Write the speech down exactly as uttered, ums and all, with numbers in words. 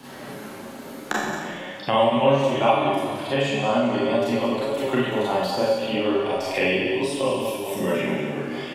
Now, in order to evaluate the computation time, we then take a look at the critical time step here at K equals twelve for merging.